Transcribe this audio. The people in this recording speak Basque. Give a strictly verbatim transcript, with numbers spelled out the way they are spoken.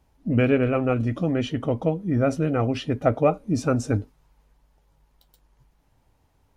Bere belaunaldiko Mexikoko idazle nagusietakoa izan zen.